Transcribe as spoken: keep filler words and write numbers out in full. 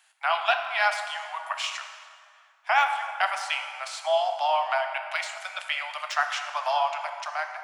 Now let me ask you a question. Have you ever seen a small bar magnet placed within the field of attraction of a large electromagnet?